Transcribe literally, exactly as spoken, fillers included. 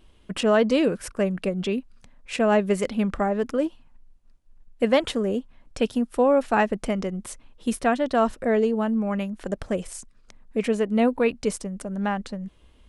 "What shall I do?" exclaimed Genji. "Shall I visit him privately?" Eventually, taking four or five attendants, he started off early one morning for the place, which was at no great distance on the mountain.